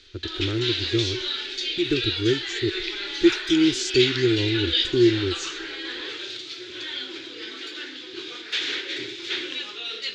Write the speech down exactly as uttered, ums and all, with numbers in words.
At the command of the god, he built a great ship, fifteen stadia long and two in width.